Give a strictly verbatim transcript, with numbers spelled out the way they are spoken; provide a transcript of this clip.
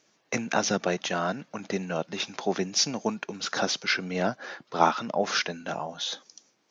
In Aserbaidschan und den nördlichen Provinzen rund ums Kaspische Meer brachen Aufstände aus.